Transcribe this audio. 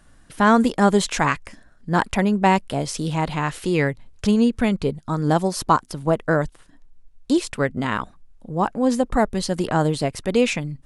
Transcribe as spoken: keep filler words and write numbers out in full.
Found the other's track, not turning back as he had half feared, cleanly printed on level spots of wet earth. Eastward now. What was the purpose of the other's expedition?